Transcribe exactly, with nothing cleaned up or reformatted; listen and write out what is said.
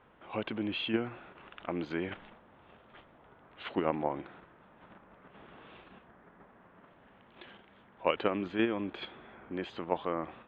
Heute bin ich hier am See, früh am Morgen. Heute am See und nächste Woche